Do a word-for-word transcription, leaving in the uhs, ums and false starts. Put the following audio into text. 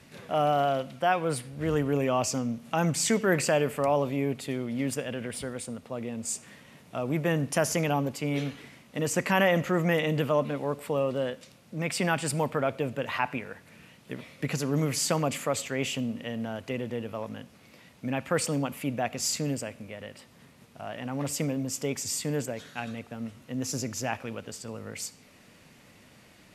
Uh, that was really, really awesome. I'm super excited for all of you to use the editor service and the plugins. Uh, we've been testing it on the team, and it's the kind of improvement in development workflow that makes you not just more productive, but happier, it, because it removes so much frustration in uh, day-to-day development. I mean, I personally want feedback as soon as I can get it. Uh, and I want to see my mistakes as soon as I, I make them, and this is exactly what this delivers.